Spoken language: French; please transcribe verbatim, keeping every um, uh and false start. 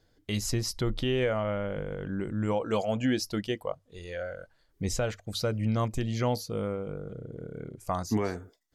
et c'est stocké, euh, le, le, le rendu est stocké, quoi. Et, euh, mais ça, je trouve ça d'une intelligence... Enfin, euh, ouais.